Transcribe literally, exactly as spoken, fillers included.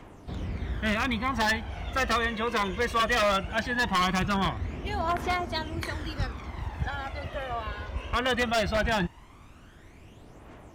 哎、欸，啊，你刚才在桃园球场被刷掉了，啊，现在跑来台中哦？因为我要现在加入兄弟的啦啦队队啊。啊，乐天把你刷掉。